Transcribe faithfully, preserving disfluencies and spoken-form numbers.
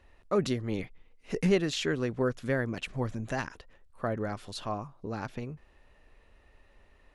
"Oh, dear me, it is surely worth very much more than that," cried Raffles Haw, laughing.